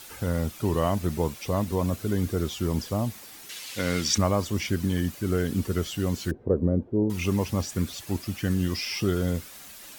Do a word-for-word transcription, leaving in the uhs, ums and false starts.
tura wyborcza była na tyle interesująca, znalazło się w niej tyle interesujących fragmentów, że można z tym współczuciem już